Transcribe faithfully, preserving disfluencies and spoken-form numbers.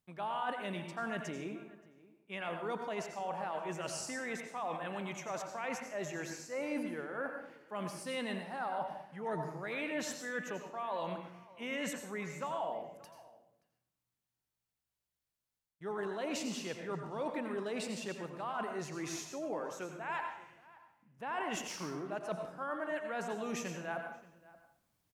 God in eternity in a real place called hell is a serious problem. And when you trust Christ as your Savior from sin and hell, your greatest spiritual problem is resolved. Your relationship, your broken relationship with God is restored. So that, that is true. That's a permanent resolution to that